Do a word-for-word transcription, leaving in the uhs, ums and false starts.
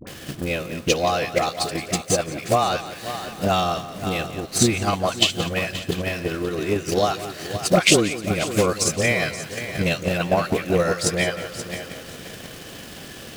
You know, in July it drops to eighteen seventy-five. Uh, you know, we'll see how much demand demand there really is left, especially you know for a sedan. You know, in a market where sedan